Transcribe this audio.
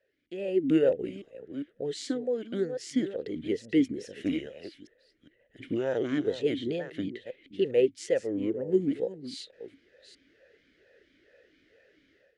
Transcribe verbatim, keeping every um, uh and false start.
Yeah, but we, we were somewhat unsettled in his business affairs. And while I was absent, he made several removals.